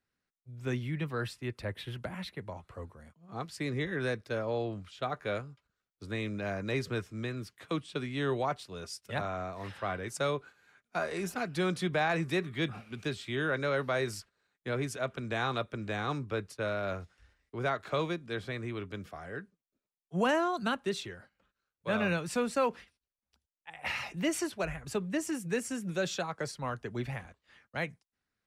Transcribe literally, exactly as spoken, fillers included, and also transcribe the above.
the University of Texas basketball program. I'm seeing here that uh, old Shaka was named uh, Naismith Men's Coach of the Year watch list yeah. uh, on Friday. So uh, he's not doing too bad. He did good this year. I know everybody's, you know, he's up and down, up and down. But uh, without COVID, they're saying he would have been fired. Well, not this year. Well, no, no, no. So, so uh, this is what happened. So this is this is the Shaka Smart that we've had, right?